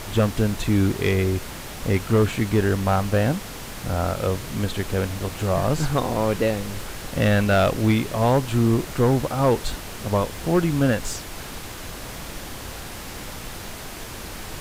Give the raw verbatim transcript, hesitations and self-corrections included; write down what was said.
jumped into a a grocery getter mom van uh, of Mister Kevin Hinkle Draws. Oh, dang. And uh, we all drew, drove out about forty minutes